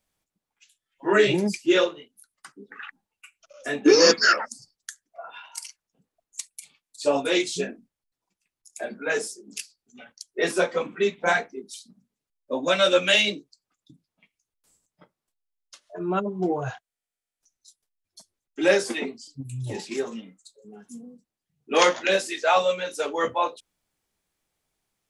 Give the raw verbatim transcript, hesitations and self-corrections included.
brings healing and deliverance, salvation and blessings. It's a complete package. But one of the main my boy blessings is healing. Lord, bless these elements that we're about to